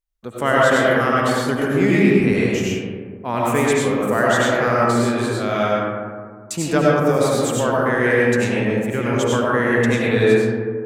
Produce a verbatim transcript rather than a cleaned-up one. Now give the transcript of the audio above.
The Fireside Comics, their community page on Facebook. Fireside Comics is uh, teamed up with us at Sparkberry Entertainment. If you don't know what Sparkberry Entertainment is,